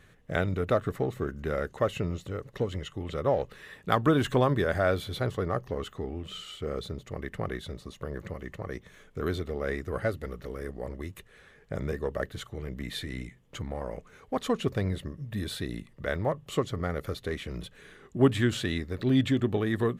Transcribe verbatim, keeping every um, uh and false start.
And uh, Doctor Fulford uh, questions the closing schools at all. Now, British Columbia has essentially not closed schools uh, since twenty twenty, since the spring of twenty twenty. There is a delay. There has been a delay of one week, and they go back to school in B C tomorrow. What sorts of things do you see, Ben? What sorts of manifestations would you see that lead you to believe, or